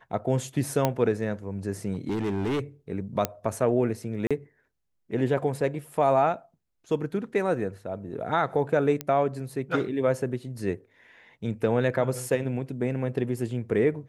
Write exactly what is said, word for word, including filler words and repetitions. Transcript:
a Constituição, por exemplo, vamos dizer assim, e ele lê, ele ba- passar o olho assim, lê, ele já consegue falar sobre tudo que tem lá dentro, sabe? Ah, qual que é a lei tal de não sei o que, ele vai saber te dizer. Então ele acaba se Aham. saindo muito bem numa entrevista de emprego.